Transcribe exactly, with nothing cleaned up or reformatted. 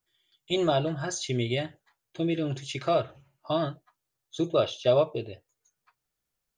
این معلوم هست چی میگه؟ تو میری اون تو چی کار؟ هان؟ زود باش جواب بده.